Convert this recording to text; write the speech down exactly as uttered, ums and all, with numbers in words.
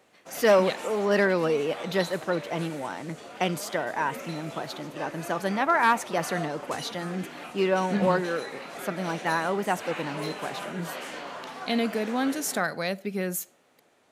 So, Yes. literally, just approach anyone and start asking them questions about themselves, and never ask yes or no questions. You don't Mhm. or something like that. Always ask open-ended questions. And a good one to start with, because